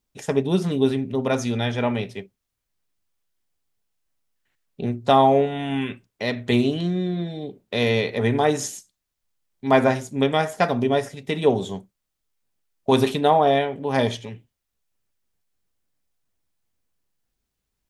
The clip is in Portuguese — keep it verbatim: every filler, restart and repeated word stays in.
que saber duas línguas no Brasil, né, geralmente. Então, é bem, é, é bem mais, mais, arris- bem mais arriscado, não, bem mais criterioso. Coisa que não é do resto.